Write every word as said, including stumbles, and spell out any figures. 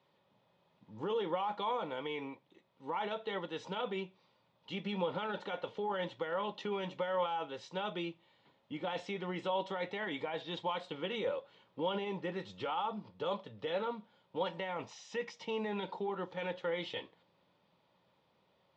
really rock on. I mean, right up there with the Snubby. G P one hundred's got the four inch barrel, two inch barrel out of the Snubby. You guys see the results right there. You guys just watched the video. One end did its job, dumped denim, went down sixteen and a quarter penetration.